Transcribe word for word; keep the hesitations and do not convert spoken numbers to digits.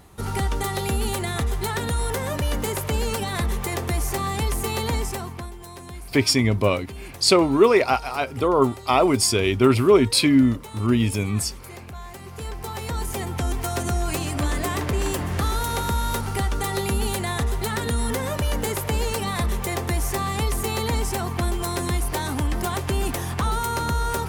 Fixing a bug. So really, I, I, there are, I would say, there's really two reasons.